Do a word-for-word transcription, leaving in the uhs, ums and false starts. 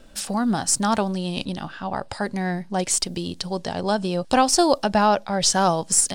form us, not only, you know, how our partner likes to be told that I love you, but also about ourselves